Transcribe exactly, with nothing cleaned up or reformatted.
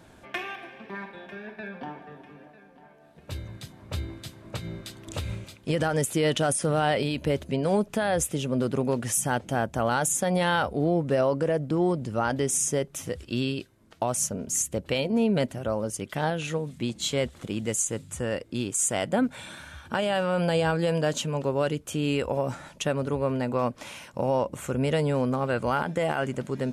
jedanaest je časova i pet minuta, stižemo do drugog sata talasanja. U Beogradu dvadeset osam stepeni, meteorolozi kažu biće trideset sedam. A ja vam najavljujem da ćemo govoriti o čemu drugom nego o formiranju nove vlade, ali da budem